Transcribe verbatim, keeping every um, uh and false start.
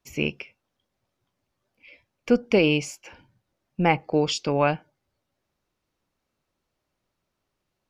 Szék. To taste. Megkóstol.